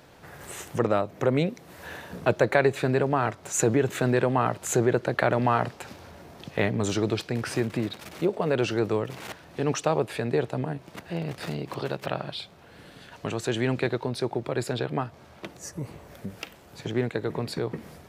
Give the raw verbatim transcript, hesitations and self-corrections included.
Verdade. Para mim, atacar e defender é uma arte. Saber defender é uma arte. Saber atacar é uma arte. É, mas os jogadores têm que sentir. Eu, quando era jogador, eu não gostava de defender também. É, defender e correr atrás. Mas vocês viram o que é que aconteceu com o Paris Saint-Germain? Sim. Vocês viram o que é que aconteceu?